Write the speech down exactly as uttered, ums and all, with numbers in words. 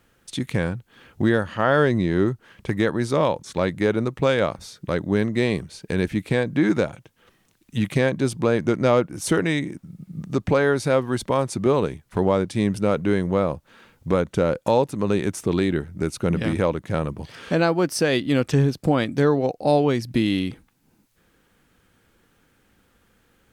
You can. We are hiring you to get results, like get in the playoffs, like win games. And if you can't do that, you can't just blame. The, now, certainly the players have responsibility for why the team's not doing well. But uh, ultimately, it's the leader that's going to yeah. be held accountable. And I would say, you know, to his point, there will always be